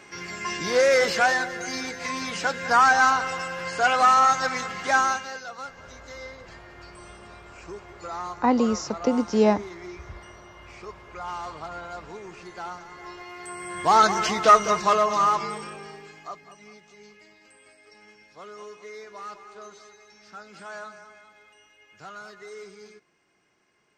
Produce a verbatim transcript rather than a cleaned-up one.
ये शयन्ति श्रद्धाया सर्वान् विद्यान् लभन्ति. Алиса, ты где?